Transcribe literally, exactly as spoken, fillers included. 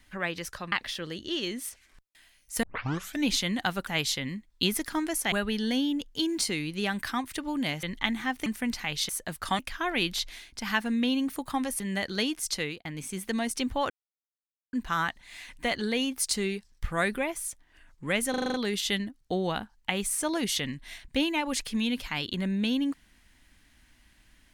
courageous conversation actually is. So the definition of a conversation is a conversation where we lean into the uncomfortableness and have the confrontations of courage to have a meaningful conversation that leads to, and this is the most important part, that leads to progress, resolution, or a solution. Being able to communicate in a meaningful